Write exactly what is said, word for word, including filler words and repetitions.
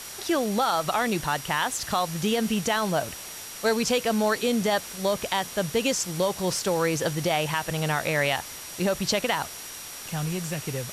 You'll love our new podcast called the D M V Download, where we take a more in-depth look at the biggest local stories of the day happening in our area. We hope you check it out. County Executive